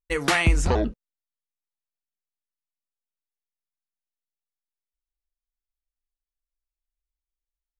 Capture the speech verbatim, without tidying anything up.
it rains.